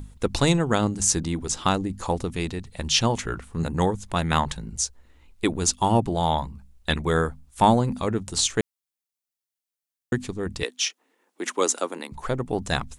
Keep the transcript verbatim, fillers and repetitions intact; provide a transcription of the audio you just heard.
The plain around the city was highly cultivated and sheltered from the north by mountains. It was oblong, and where, falling out of the circular ditch, which was of an incredible depth,